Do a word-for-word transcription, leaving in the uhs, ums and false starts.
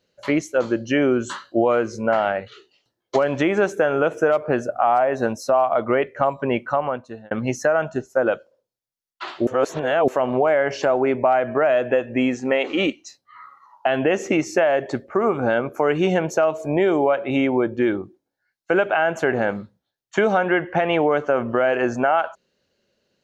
feast of the Jews was nigh. When Jesus then lifted up his eyes and saw a great company come unto him, he said unto Philip, From where shall we buy bread that these may eat? And this he said to prove him, for he himself knew what he would do. Philip answered him, Two hundred penny worth of bread is not